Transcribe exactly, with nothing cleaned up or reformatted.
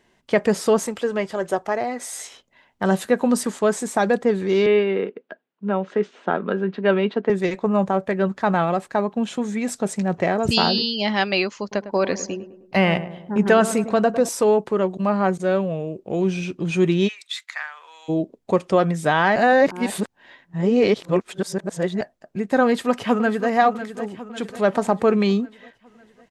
que a pessoa simplesmente ela desaparece. Ela fica como se fosse, sabe, a T V, não sei se sabe, mas antigamente a T V, quando não estava pegando canal, ela ficava com um chuvisco assim na tela, sabe? Sim, aham, meio furta-cor, assim. É, então Aham. assim, quando a pessoa, por alguma razão, ou, ou ju- jurídica, ou cortou a amizade, ai, que f- aí, ele falou, literalmente bloqueado na vida real, porque tu, tipo, tu vai passar por mim.